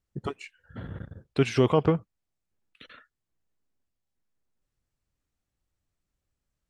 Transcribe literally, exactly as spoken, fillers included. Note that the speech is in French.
Et toi, tu, toi, tu joues à quoi un peu?